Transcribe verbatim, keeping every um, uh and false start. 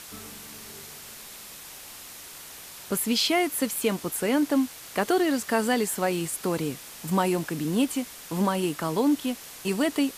Посвящается всем пациентам, которые рассказали свои истории в моем кабинете, в моей колонке и в этой